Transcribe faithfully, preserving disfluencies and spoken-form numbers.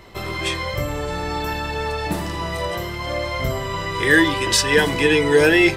Here you can see I'm getting ready